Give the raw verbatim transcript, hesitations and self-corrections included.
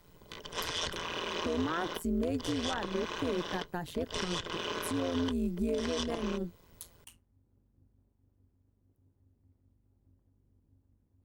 Tòmáàtì méjì wà lókè tàtàṣé kan tí ó ní igi ewé lẹ́nu.